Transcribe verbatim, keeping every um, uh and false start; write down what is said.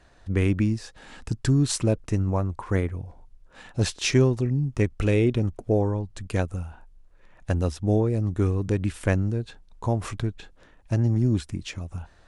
Babies, the two slept in one cradle. As children they played and quarreled together, and as boy and girl they defended, comforted, and amused each other.